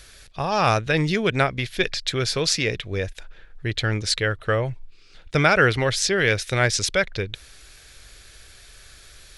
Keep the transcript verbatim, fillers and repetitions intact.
"Ah, then you would not be fit to associate with," returned the Scarecrow. "The matter is more serious than I suspected."